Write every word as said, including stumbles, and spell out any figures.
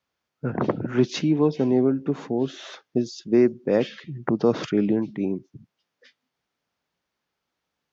Ritchie was unable to force his way back into the Australian team.